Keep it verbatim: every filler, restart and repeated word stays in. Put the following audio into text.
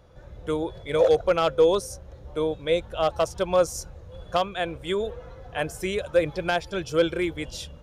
to you know open our doors to make our customers come and view and see the international jewelry which